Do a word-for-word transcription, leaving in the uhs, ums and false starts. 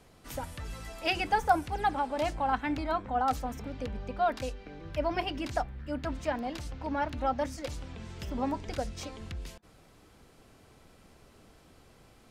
यह गीत संपूर्ण भाव में कलाहांडीर कला संस्कृति भित्तिक अटे एवं यह गीत यूट्यूब चैनल कुमार ब्रदर्स शुभमुक्ति कर।